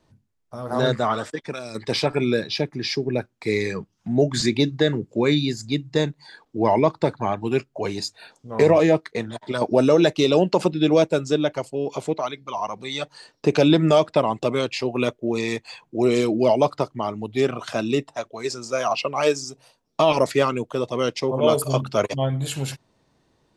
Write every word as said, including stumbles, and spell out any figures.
انا لا، بحاول. ده على فكرة انت شغل شكل شغلك آه، مجزي جدا وكويس جدا، وعلاقتك مع المدير كويس. ايه اه. رأيك انك لو، ولا اقول لك ايه، لو انت فاضي دلوقتي انزل لك أفو... افوت عليك بالعربية، تكلمنا اكتر عن طبيعة شغلك و... و... وعلاقتك مع المدير خليتها كويسة ازاي، عشان عايز اعرف يعني وكده طبيعة شغلك خلاص، انا اكتر يعني. ما عنديش مشكله.